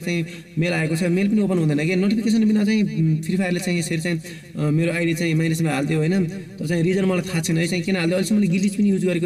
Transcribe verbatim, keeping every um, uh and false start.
चाहिँ मेल आएको छ मेल पनि ओपन हुँदैन के नोटिफिकेसन बिना चाहिँ फ्री फायरले चाहिँ यसरी चाहिँ मेरो आइडी चाहिँ माइनसमा हाल्दियो हैन तर चाहिँ रिजन मलाई थाहा छैन है चाहिँ किन हाल्दियो अहिले मैले गिलिच पनि युज गरेको